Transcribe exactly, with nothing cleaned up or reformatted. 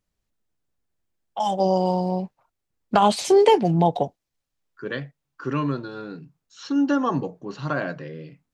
어, 나 순대 못 먹어. 그래? 그러면은 순대만 먹고 살아야 돼.